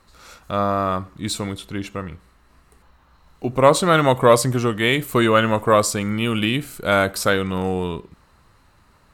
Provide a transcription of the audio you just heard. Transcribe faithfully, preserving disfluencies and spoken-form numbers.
Uh, isso foi muito triste pra mim. O próximo Animal Crossing que eu joguei foi o Animal Crossing New Leaf, uh, que saiu no